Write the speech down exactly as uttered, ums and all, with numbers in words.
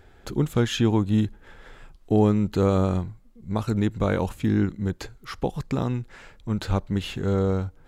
Unfallchirurgie und äh, mache nebenbei auch viel mit Sportlern und habe mich äh,